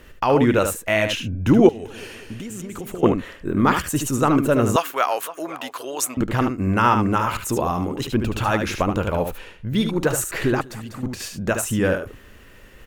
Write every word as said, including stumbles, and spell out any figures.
Audio das Edge Duo. Dieses Mikrofon macht sich zusammen mit seiner Software auf, um die großen bekannten Namen nachzuahmen. Und ich bin total gespannt darauf, wie gut das klappt, wie gut das hier